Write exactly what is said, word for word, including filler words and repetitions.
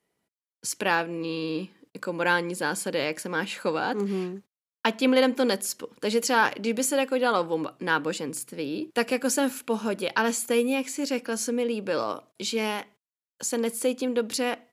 správný jako morální zásady, jak se máš chovat. Mm-hmm. A tím lidem to necpu. Takže třeba, když by se jako dělalo o náboženství, tak jako jsem v pohodě, ale stejně, jak jsi řekla, se mi líbilo, že se necítím dobře